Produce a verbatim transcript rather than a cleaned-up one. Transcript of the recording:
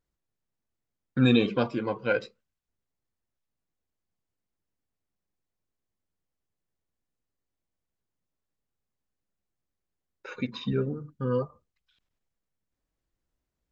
Nee, nee, ich mache die immer breit. Frittieren, ja.